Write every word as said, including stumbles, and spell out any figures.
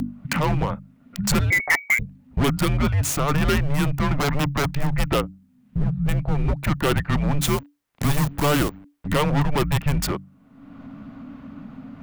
ठाउँमा चल्ने वा जंगली साँढेलाई नियन्त्रण गर्ने प्रतियोगिता यस दिनको मुख्य कार्यक्रम हुन्छ र यो प्राय गाउँहरूमा देखिन्छ।